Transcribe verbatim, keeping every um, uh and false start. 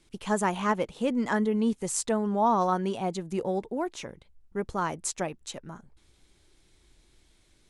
"Because I have it hidden underneath the stone wall on the edge of the old orchard," replied Striped Chipmunk.